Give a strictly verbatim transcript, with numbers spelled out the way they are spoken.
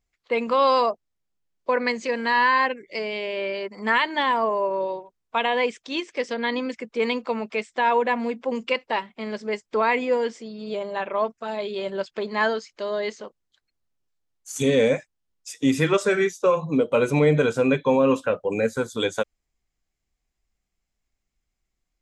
Tengo por mencionar eh, Nana o Paradise Kiss, que son animes que tienen como que esta aura muy punketa en los vestuarios y en la ropa y en los peinados y todo eso. Sí, ¿eh? Y sí los he visto. Me parece muy interesante cómo a los japoneses les